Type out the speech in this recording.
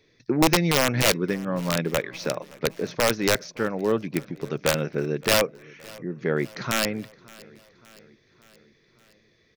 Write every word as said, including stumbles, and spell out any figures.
within your own head, within your own mind about yourself. But as far as the external world, you give people the benefit of the doubt. You're very kind.